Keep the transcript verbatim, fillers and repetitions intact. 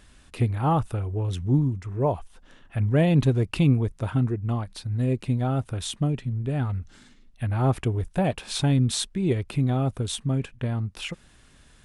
King Arthur was wooed wroth, and ran to the king with the hundred knights, and there King Arthur smote him down, and after with that same spear King Arthur smote down th